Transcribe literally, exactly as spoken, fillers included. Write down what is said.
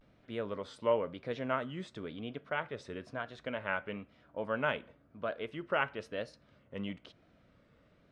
be a little slower because you're not used to it. You need to practice it. It's not just going to happen overnight. But if you practice this and you